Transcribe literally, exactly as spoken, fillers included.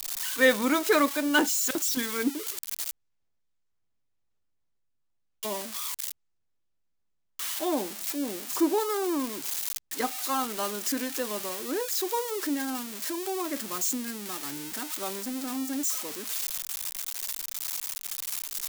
왜 물음표로 끝나시죠, 질문이? 어. 어, 어, 그거는 약간 나는 들을 때마다 왜? 저거는 그냥 평범하게 더 맛있는 맛 아닌가? 라는 생각 항상 했었거든.